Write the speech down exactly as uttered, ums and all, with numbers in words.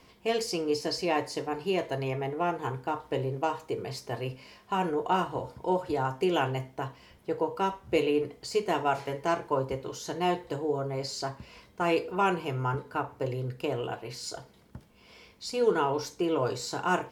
Helsingissä sijaitsevan Hietaniemen vanhan kappelin vahtimestari Hannu Aho ohjaa tilannetta joko kappelin sitä varten tarkoitetussa näyttöhuoneessa tai vanhemman kappelin kellarissa. Siunaustiloissa